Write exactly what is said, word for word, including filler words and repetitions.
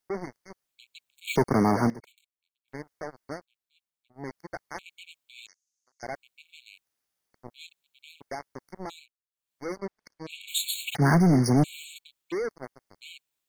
شكرا على حمدك. احنا عادي من زمان